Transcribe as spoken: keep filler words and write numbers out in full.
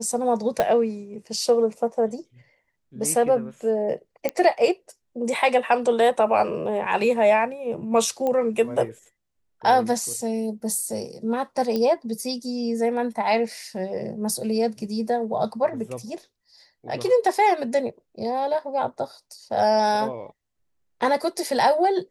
بس انا مضغوطة قوي في الشغل الفترة دي ليه كده بسبب بس؟ آه، اترقيت. دي حاجة الحمد لله طبعا عليها، يعني مشكورا جدا. كويس. اه كويس بس كويس. بس مع الترقيات بتيجي زي ما انت عارف آه، مسؤوليات جديدة واكبر بكتير. بالظبط. اكيد وضغط. انت فاهم الدنيا، يا لهوي على الضغط. ف اه. انا كنت في الاول